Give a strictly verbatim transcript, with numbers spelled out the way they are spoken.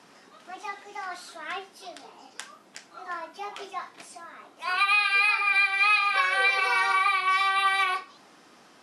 Maar dat ik al zwaardje ben. Dat heb ik al zwaardje.